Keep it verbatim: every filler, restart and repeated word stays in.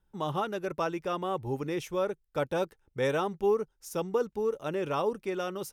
મહાનગરપાલિકામાં ભુવનેશ્વર, કટક, બેરહામપુર, સંબલપુર અને રાઉરકેલાનો